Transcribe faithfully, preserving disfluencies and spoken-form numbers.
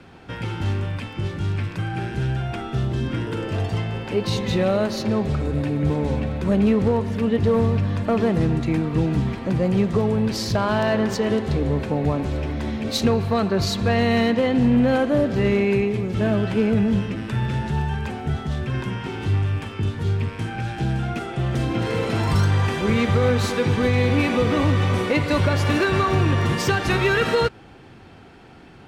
It's just no good anymore when you walk through the door of an empty room and then you go inside and set a table for one. It's no fun to spend another day without him. We burst a pretty balloon, it took us to the moon, such a beautiful